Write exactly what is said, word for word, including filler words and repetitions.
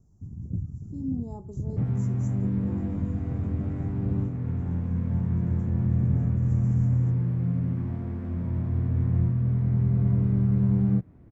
Им не обжечься стеклом.